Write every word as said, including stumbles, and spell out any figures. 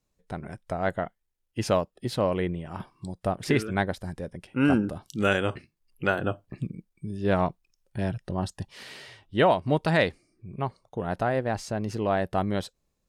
että aika iso, iso linjaa, mutta siistin näköistähän tietenkin mm, katsoa. Näin on, näin on. Joo, ehdottomasti. Joo, mutta hei, no kun ajetaan E V S, niin silloin ajetaan myös